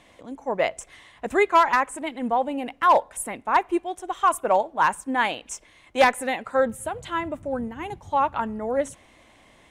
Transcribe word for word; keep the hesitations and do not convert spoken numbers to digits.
Corbett. A three-car accident involving an elk sent five people to the hospital last night. The accident occurred sometime before nine o'clock on Norris.